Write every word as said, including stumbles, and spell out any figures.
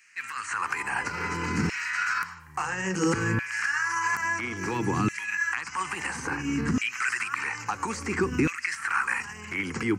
Ne valsa la pena. Il nuovo album Apple Venus, imprevedibile, acustico e orchestrale, il più